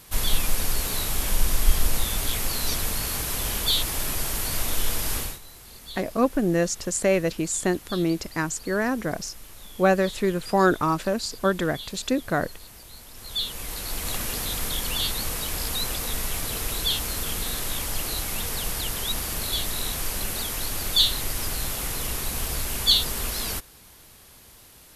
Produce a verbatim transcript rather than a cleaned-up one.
I opened this to say that he sent for me to ask your address, whether through the Foreign Office or direct to Stuttgart.